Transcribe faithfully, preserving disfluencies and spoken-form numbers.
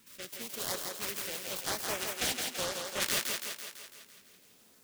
The city of everything is also responsible for